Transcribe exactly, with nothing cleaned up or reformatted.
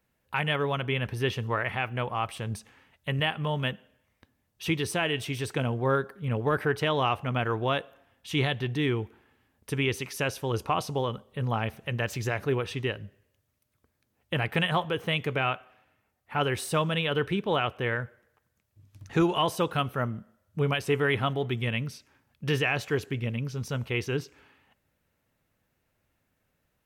I never want to be in a position where I have no options. In that moment, she decided she's just going to work, you know, work her tail off no matter what she had to do to be as successful as possible in life. And that's exactly what she did. And I couldn't help but think about how there's so many other people out there who also come from, we might say, very humble beginnings, disastrous beginnings in some cases.